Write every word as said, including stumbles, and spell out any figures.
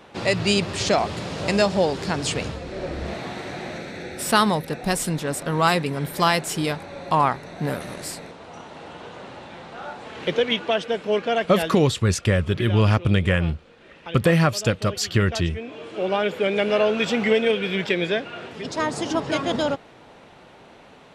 A deep shock in the whole country. Some of the passengers arriving on flights here are nervous. Of course we're scared that it will happen again, but they have stepped up security.